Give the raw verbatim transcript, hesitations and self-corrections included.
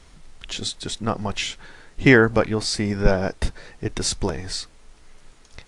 just just not much here, but you'll see that it displays.